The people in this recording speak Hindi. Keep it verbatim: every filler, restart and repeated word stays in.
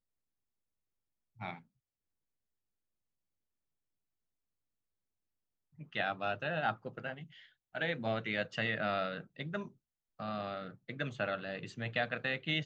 हाँ, क्या बात है, आपको पता नहीं? अरे बहुत ही अच्छा, ये अ, एकदम अ, एकदम सरल है। इसमें क्या करते हैं कि